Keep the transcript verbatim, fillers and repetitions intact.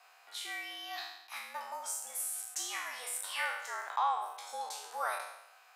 tree, and the most mysterious character in all of Poultry Wood.